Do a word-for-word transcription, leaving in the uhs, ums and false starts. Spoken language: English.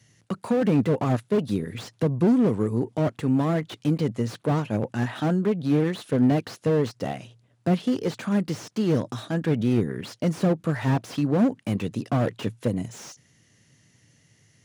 According to our figures, the Boolaroo ought to march into this grotto a hundred years from next Thursday. But he is trying to steal a hundred years, and so perhaps he won't enter the Arch of Finis.